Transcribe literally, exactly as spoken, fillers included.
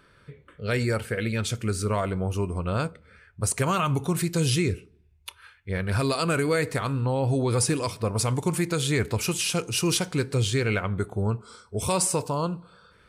غير فعليا شكل الزراعة اللي موجود هناك، بس كمان عم بكون في تشجير. يعني هلا أنا روايتي عنه هو غسيل أخضر، بس عم بكون في تشجير. طب شو شو شكل التشجير اللي عم بيكون؟ وخاصة